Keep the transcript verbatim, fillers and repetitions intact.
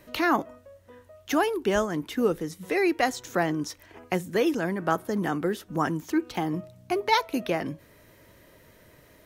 Count. Join Bill and two of his very best friends as they learn about the numbers one through ten and back again.